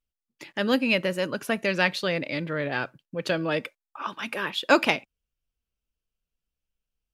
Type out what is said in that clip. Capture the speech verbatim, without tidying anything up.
I'm looking at this, it looks like there's actually an Android app, which I'm like, "Oh my gosh." Okay.